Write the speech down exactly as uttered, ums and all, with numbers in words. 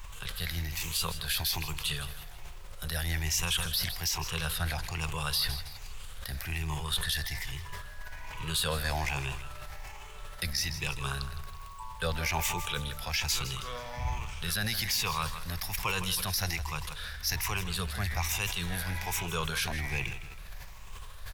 Alkaline est une sorte de chanson de rupture. Un dernier message comme s'il pressentait la fin de leur collaboration. T'aimes plus les moroses que je t'écris. Ils ne se reverront jamais. Exit Bergman. L'heure de Jean Fauque, l'ami proche, a sonné. Les années qu'il se rate ne trouvent pas la distance adéquate. Cette fois, la mise au point est parfaite et ouvre une profondeur de champ nouvelle.